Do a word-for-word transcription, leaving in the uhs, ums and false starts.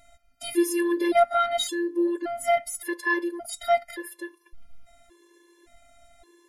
Division der japanischen Boden-Selbstverteidigungsstreitkräfte.